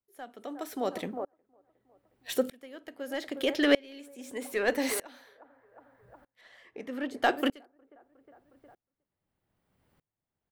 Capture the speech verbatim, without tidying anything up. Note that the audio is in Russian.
а потом посмотрим. Что придает такой, знаешь, кокетливой реалистичности в это все. И ты вроде так, вроде